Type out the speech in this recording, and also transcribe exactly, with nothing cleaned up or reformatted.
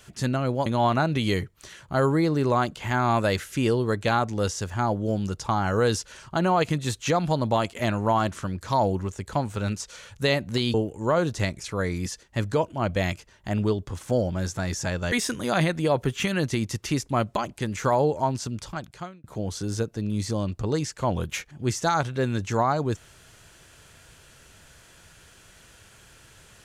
to know what's going on under you. I really like how they feel regardless of how warm the tyre is. I know I can just jump on the bike and ride from cold with the confidence that the Road Attack threes have got my back and will perform as they say they. Recently I had the opportunity to test my bike control on some tight cone courses at the New Zealand Police College. We started in the dry with